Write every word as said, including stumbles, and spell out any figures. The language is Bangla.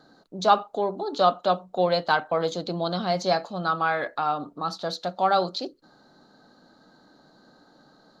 জব করব। জব-টব করে তারপরে যদি মনে হয় যে এখন আমার আ মাস্টার্সটা করা উচিত